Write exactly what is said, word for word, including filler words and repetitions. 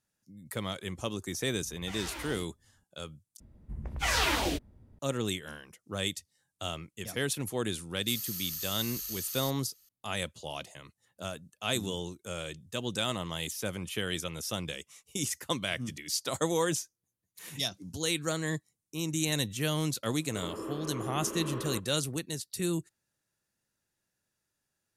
come out and publicly say this, and it is true, uh, utterly earned, right? Um, if yeah. Harrison Ford is ready to be done with films, I applaud him. Uh, I will uh, double down on my seven cherries on the Sunday. He's come back mm-hmm. to do Star Wars, yeah, Blade Runner, Indiana Jones. Are we going to hold him hostage until he does Witness two?